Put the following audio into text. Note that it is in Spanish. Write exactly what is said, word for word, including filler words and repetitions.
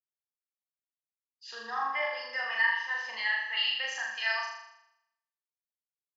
Su nombre rinde homenaje al general Felipe Santiago